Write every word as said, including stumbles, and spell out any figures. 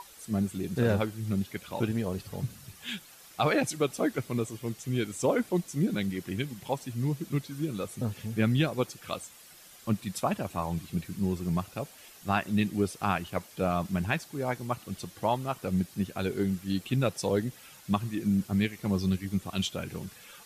meines Lebens. Ja. Da habe ich mich noch nicht getraut. Würde ich mich auch nicht trauen. Aber er ist überzeugt davon, dass es funktioniert. Es soll funktionieren angeblich. Ne? Du brauchst dich nur hypnotisieren lassen. Okay. Wäre mir aber zu krass. Und die zweite Erfahrung, die ich mit Hypnose gemacht habe, war in den U S A. Ich habe da mein Highschool-Jahr gemacht und zur Prom-Nacht, damit nicht alle irgendwie Kinder zeugen, machen die in Amerika mal so eine Riesenveranstaltung.